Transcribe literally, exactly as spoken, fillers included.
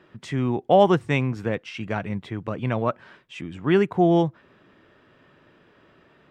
to all the things that she got into. But you know what? She was really cool.